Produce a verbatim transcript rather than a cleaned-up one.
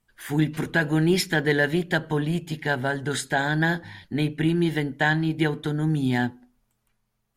Fu il protagonista della vita politica valdostana nei primi vent'anni di autonomia.